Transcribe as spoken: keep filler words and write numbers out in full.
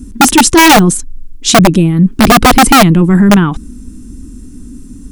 "Mister Styles," she began, but he put his hand over her mouth.